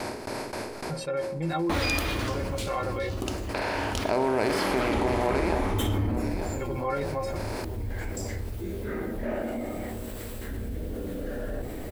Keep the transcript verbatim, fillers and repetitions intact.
مين أول رئيس مصر العربية؟ أول رئيس في الجمهورية؟ في جمهورية مصر.